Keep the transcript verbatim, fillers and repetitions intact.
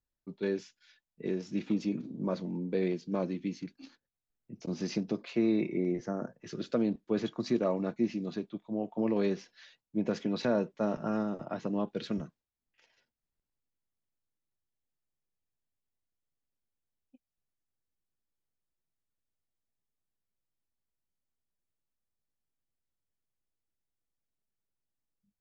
es, es difícil, más un bebé es más difícil. Entonces siento que esa, eso, eso también puede ser considerado una crisis, no sé tú cómo, cómo lo ves, mientras que uno se adapta a, a esta nueva persona.